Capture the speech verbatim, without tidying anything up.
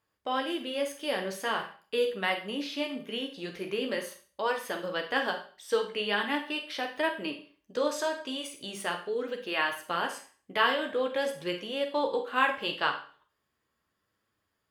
Polybius के अनुसार एक मैग्नेशियन ग्रीक यूथिडेमस और संभवतः सोग्डियाना के क्षत्रप ने दो सौ तीस ईसा पूर्व के आसपास डायोडोटस द्वितीय को उखाड़ फेंका।